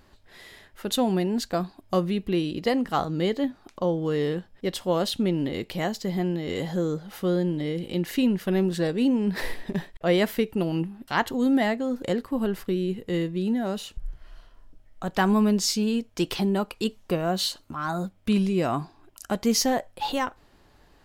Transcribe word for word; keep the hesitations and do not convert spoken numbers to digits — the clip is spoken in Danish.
for to mennesker, og vi blev i den grad med det, og øh, jeg tror også, min øh, kæreste, han øh, havde fået en, øh, en fin fornemmelse af vinen, og jeg fik nogle ret udmærkede, alkoholfrie øh, vine også. Og der må man sige, det kan nok ikke gøres meget billigere. Og det er så her,